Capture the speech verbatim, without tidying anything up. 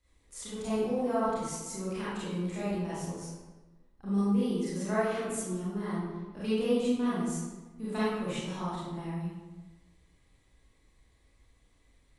to obtain all the artists who were captured in the trading vessels. Among these was a very handsome young man of engaging manners who vanquished the heart of Mary.